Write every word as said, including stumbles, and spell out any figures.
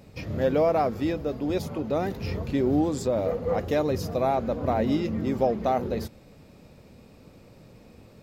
Melhora a vida do estudante que usa aquela estrada para ir e voltar da escola.